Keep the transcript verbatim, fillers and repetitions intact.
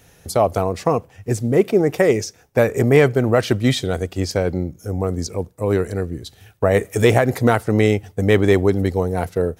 himself, Donald Trump, is making the case that it may have been retribution, I think he said in, in one of these earlier interviews, right? If they hadn't come after me, then maybe they wouldn't be going after